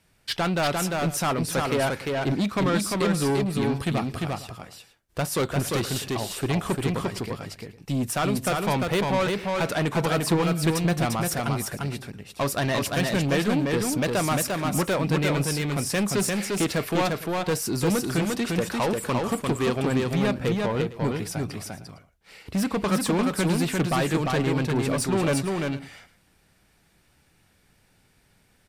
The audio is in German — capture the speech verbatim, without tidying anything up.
Standards, Standards im Zahlungsverkehr, Zahlungsverkehr im E-Commerce, e ebenso, ebenso im privaten Privatbereich. Das soll künftig, das soll künftig auch für den Kryptobereich gelten. Die Zahlungsplattform PayPal, PayPal hat eine Kooperation, eine Kooperation mit MetaMask, mit MetaMask angekündigt. Aus einer entsprechenden Meldung des MetaMask-Mutterunternehmens Consensus geht hervor, hervor dass somit künftig der Kauf von Kryptowährungen via PayPal möglich sein soll. Diese Kooperation könnte sich für beide Unternehmen durchaus lohnen.